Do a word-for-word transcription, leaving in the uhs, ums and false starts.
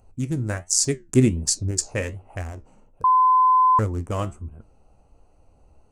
Even that sick giddiness in his head had entirely gone from him.